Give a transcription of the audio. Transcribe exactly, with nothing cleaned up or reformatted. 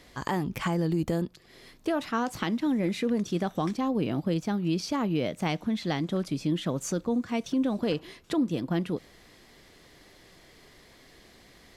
法案开了绿灯。调查残障人士问题的皇家委员会将于下月在昆士兰州举行首次公开听证会，重点关注